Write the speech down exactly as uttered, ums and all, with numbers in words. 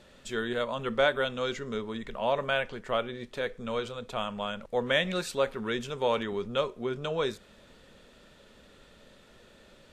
Here you have under background noise removal, you can automatically try to detect noise on the timeline or manually select a region of audio with, no, with noise.